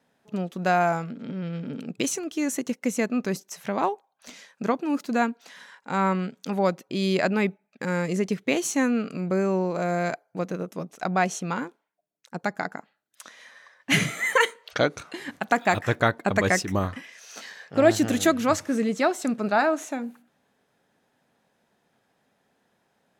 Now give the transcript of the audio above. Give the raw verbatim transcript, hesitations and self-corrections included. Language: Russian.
Ну, туда песенки с этих кассет, ну, то есть цифровал, дропнул их туда. Вот, и одной из этих песен был вот этот вот Абасима Атакака. Как? Атакак. Атакак, Абасима. Короче, трючок жестко залетел, всем понравился.